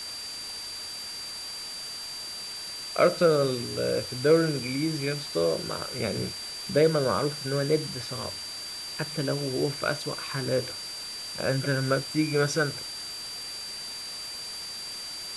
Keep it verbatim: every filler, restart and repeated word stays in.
ارسنال آه، في الدوري الانجليزي يا اسطى مع يعني دايما معروف ان هو ند صعب، حتى لو هو في اسوأ حالاته. يعني انت لما بتيجي مثلا